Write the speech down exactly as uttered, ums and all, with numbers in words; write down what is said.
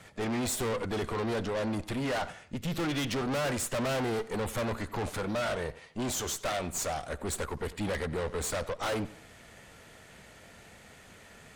del Ministro dell'Economia Giovanni Tria. I titoli dei giornali stamani non fanno che confermare in sostanza questa copertina che abbiamo pensato a